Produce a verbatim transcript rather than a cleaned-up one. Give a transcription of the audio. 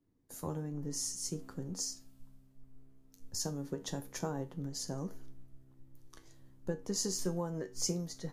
following this sequence, some of which I've tried myself, but this is the one that seems to